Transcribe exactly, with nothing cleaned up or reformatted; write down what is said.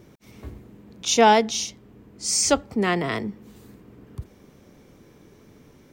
Judge Suknanan.